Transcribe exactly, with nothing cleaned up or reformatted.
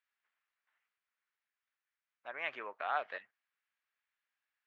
Darwin, equivocate.